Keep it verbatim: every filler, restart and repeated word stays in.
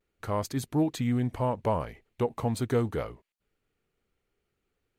Cast is brought to you in part by .cons a go go.